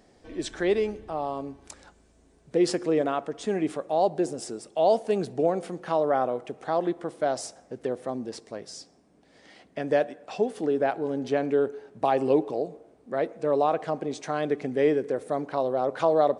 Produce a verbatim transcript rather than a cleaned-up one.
is creating um, basically an opportunity for all businesses, all things born from Colorado, to proudly profess that they're from this place. And that hopefully that will engender buy local, right? There are a lot of companies trying to convey that they're from Colorado. Colorado